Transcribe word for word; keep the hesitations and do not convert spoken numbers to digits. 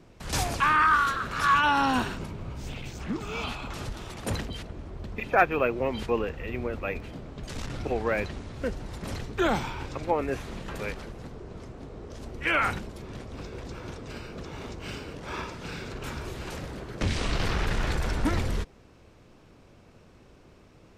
Ah! He shot you like one bullet and you went like full red. I'm going this way. Yeah.